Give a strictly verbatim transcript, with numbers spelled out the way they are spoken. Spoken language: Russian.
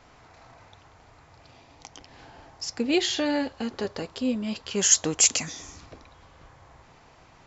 сквиши это такие мягкие штучки